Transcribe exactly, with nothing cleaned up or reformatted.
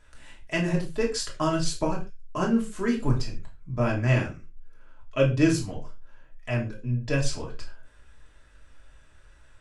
and had fixed on a spot unfrequented by man, a dismal and desolate